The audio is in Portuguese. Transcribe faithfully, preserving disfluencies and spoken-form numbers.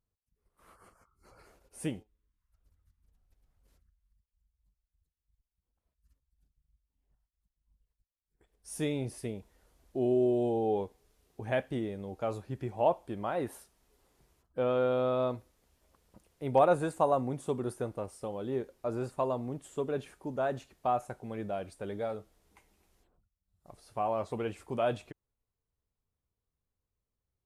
Sim, sim, sim. O, o rap, no caso hip hop, mais. ah, Embora às vezes falar muito sobre ostentação ali, às vezes fala muito sobre a dificuldade que passa a comunidade, tá ligado? Você fala sobre a dificuldade que